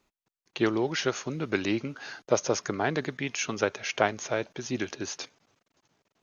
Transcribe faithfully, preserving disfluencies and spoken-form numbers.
Geologische Funde belegen, dass das Gemeindegebiet schon seit der Steinzeit besiedelt ist.